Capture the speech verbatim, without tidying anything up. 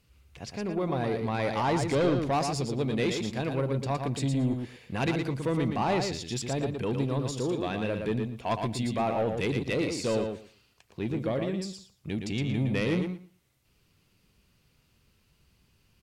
That's, That's kind of where my, my, my eyes go, process of elimination, and kind of what I've been talking to you, not even confirming biases, just kind of building on the storyline that I've been talking to you about all day to day. So, Cleveland Guardians, new team, new name.